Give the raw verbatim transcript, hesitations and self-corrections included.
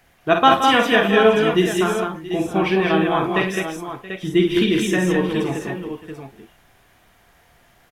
La partie inférieure du dessin comprend généralement un texte qui décrit les scènes représentées.